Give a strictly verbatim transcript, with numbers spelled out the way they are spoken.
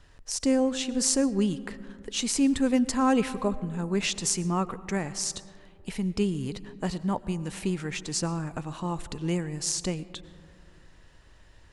Still, she was so weak that she seemed to have entirely forgotten her wish to see Margaret dressed, if indeed that had not been the feverish desire of a half-delirious state.